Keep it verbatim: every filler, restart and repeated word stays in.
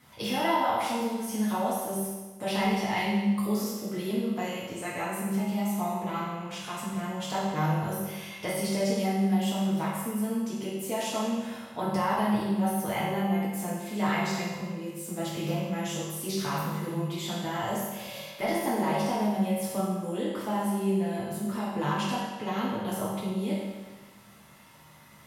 Ich höre da aber auch schon so 'n bisschen raus, dass wahrscheinlich ein großes Problem bei dieser ganzen Verkehrsraumplanung, Straßenplanung, Stadtplanung ist, dass die Städte ja nun mal schon gewachsen sind, die gibt's ja schon. Und da dann eben was zu ändern, da gibt's dann viele Einschränkungen, wie jetzt zum Beispiel Denkmalschutz, die Straßenführung, die schon da ist. Wäre das dann leichter, wenn man jetzt von null quasi 'ne super Planstadt plant und das optimiert?